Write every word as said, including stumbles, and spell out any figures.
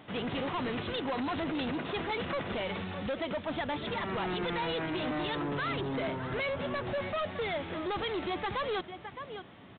Dzięki ruchomym śmigłom może zmienić się w helikopter. Do tego posiada światła i wydaje dźwięki jak w bajce. Mandy ma kłopoty z nowymi plecakami od...